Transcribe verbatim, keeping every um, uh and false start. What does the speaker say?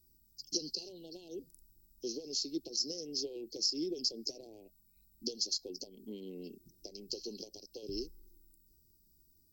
I encara el Nadal, doncs, bueno, sigui pels nens o el que sigui, doncs encara, doncs, escolta, mm, tenim tot un repertori